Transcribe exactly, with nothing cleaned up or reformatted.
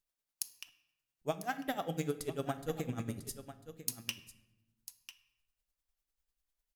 Waganda ongeyo tedo matoke mamit.